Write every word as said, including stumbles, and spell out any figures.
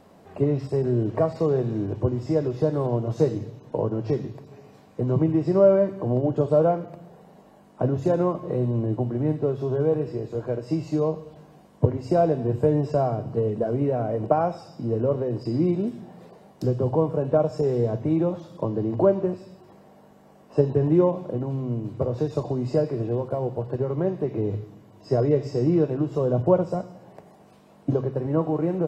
que es el caso del policía Luciano Nocelli, o Nocelli. En dos mil diecinueve, como muchos sabrán, a Luciano, en el cumplimiento de sus deberes y de su ejercicio policial en defensa de la vida en paz y del orden civil, le tocó enfrentarse a tiros con delincuentes. Se entendió en un proceso judicial que se llevó a cabo posteriormente que se había excedido en el uso de la fuerza, y lo que terminó ocurriendo